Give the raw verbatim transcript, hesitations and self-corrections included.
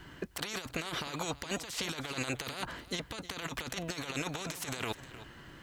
ತ್ರಿರತ್ನ ಹಾಗೂ ಪಂಚಶೀಲಗಳ ನಂತರ ಇಪ್ಪತ್ತೆರಡು ಪ್ರತಿಜ್ಞೆಗಳನ್ನು ಬೋಧಿಸಿದರು.